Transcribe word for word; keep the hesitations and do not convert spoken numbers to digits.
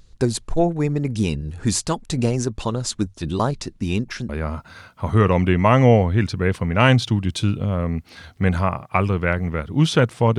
Those poor women again, who stopped to gaze upon us with delight at the entrance. Jeg har hørt om det i mange år, helt tilbage fra min egen studietid, øh, men har aldrig hverken været udsat for det,